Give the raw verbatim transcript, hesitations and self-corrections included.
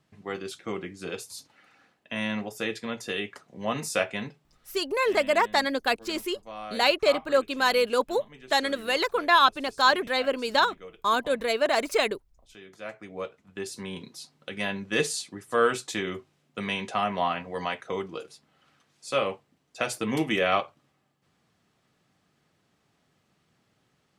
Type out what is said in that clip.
where this code exists, and we'll say it's going to take one second. Signal దగ్గర తనను cut చేసి light ఎరుపులోకి మారే లోపు తనను వెళ్లకుండా ఆపిన కారు డ్రైవర్ మీద ఆటో డ్రైవర్ అరిచాడు. I'll show you exactly what this means. Again, this refers to the main timeline where my code lives. So, test the movie out.